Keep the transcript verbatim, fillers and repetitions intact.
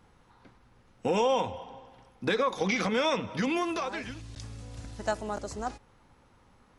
어, 내가 거기 가면 윤문도 아들 윤... Kita kumatos na